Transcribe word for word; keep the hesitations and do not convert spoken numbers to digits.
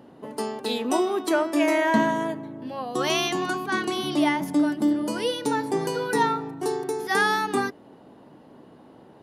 y mucho que dar. Movemos familias, construimos